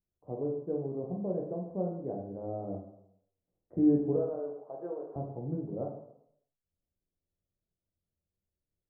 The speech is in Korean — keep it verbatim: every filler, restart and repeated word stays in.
과거 시점으로 한 번에 점프하는 게 아니라 그 돌아가는 과정을 다 겪는 거야?